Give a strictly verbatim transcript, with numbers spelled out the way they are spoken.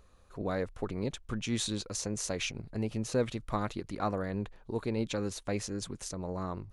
way of putting it, produces a sensation, and the Conservative Party at the other end look in each other's faces with some alarm.